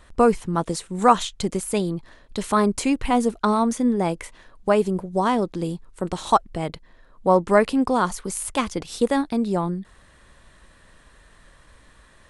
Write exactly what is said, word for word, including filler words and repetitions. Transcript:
Both mothers rushed to the scene to find two pairs of arms and legs waving wildly from the hotbed, while broken glass was scattered hither and yon.